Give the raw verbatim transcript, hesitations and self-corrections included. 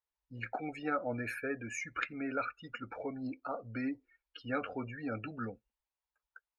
Il convient en effet de supprimer l'article premier A B qui introduit un doublon.